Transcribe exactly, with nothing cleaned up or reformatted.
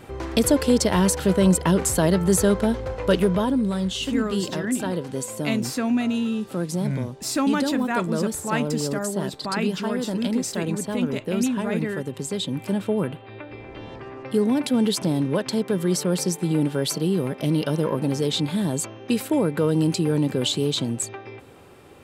It's okay to ask for things outside of the ZOPA, but your bottom line shouldn't Hero's be journey. outside of this zone. And so many, for example, mm. so much of that was applied to Star Wars by to George than Lucas any starting that salary that those hiring writer... for the position can afford. You'll want to understand what type of resources the university or any other organization has before going into your negotiations.